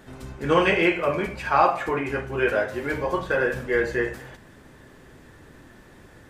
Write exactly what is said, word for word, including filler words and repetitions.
इन्होंने एक अमिट छाप छोड़ी है पूरे राज्य में। बहुत सारे ऐसे